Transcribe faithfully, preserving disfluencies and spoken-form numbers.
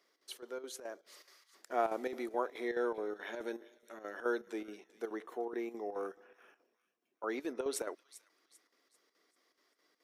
For those that uh, maybe weren't here or haven't uh, heard the, the recording, or or even those that